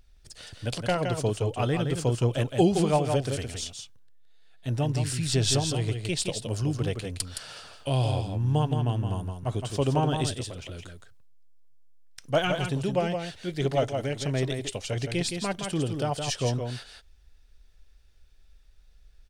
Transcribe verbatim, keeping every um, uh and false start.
Met elkaar op de foto, alleen op de foto en overal vette vingers. En dan die vieze, zanderige kisten op mijn vloerbedekking. Oh, man, man, man, man. Maar goed, voor de mannen is het ook wel eens leuk. Bij aankomst in Dubai doe ik de gebruikelijke werkzaamheden. Ik stofzuig de kist, maak de stoelen en de tafeltjes schoon.